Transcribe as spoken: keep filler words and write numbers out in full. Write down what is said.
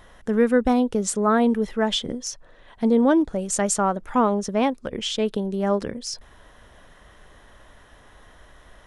The riverbank is lined with rushes, and in one place I saw the prongs of antlers shaking the elders.